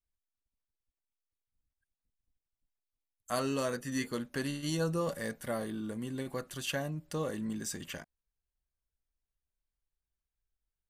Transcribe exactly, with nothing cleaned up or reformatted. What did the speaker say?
Allora, ti dico, il periodo è tra il millequattrocento e il milleseicento.